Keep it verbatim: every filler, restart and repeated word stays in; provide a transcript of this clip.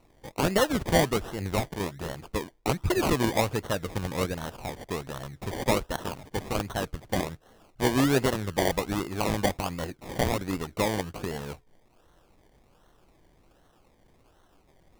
I know we've called this industrial games, but I'm pretty sure we also tried this in an organized high school game to start the house, the same type of thing, where we were getting the ball, but we lined up on the side we were going to.